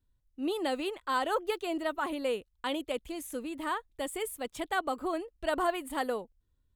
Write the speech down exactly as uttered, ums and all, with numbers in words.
मी नवीन आरोग्य केंद्र पाहिले आणि तेथील सुविधा तसेच स्वच्छता बघून प्रभावित झालो.